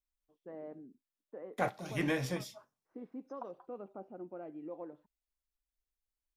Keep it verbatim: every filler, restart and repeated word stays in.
Eh, cartagineses. Bueno, sí, sí, todos, todos pasaron por allí. Luego los